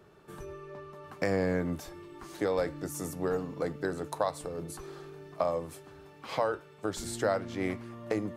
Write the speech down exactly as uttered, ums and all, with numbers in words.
And I feel like this is where like there's a crossroads of heart versus strategy, and